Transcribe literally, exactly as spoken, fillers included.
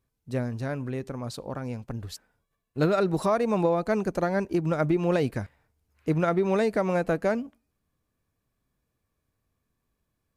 Jangan-jangan beliau termasuk orang yang pendusta. Lalu Al-Bukhari membawakan keterangan Ibnu Abi Mulaikah. Ibnu Abi Mulaikah mengatakan,